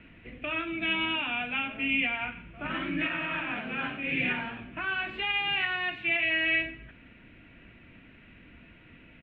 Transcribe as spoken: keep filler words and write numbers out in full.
Banga Lafia, Banga Lafia, Hashe Hashe.